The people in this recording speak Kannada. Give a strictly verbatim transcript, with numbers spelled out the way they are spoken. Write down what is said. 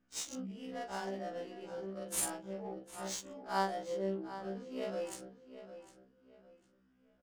ಎಷ್ಟು ದೀರ್ಘಕಾಲದವರೆಗೆ ಬದುಕಲು ಸಾಧ್ಯವೋ ಅಷ್ಟು ಕಾಲ ಜನರು ಬದುಕಿರಬೇಕು.